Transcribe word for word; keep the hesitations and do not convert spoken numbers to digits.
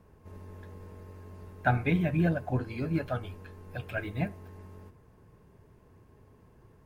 També hi havia l'acordió diatònic, el clarinet.